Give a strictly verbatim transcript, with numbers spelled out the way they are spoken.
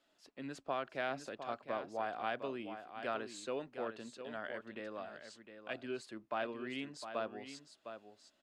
In this podcast, in this I talk podcast, about why I, talk I believe why I God believe is so important, is so in, our important in our everyday lives. I do this through Bible readings, Bible readings, Bibles.